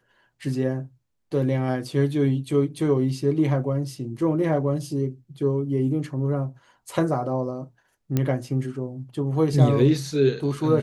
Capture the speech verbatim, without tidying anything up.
之间的恋爱，其实就就就有一些利害关系，这种利害关系就也一定程度上掺杂到了你的感情之中，就不会像你的意思，读书的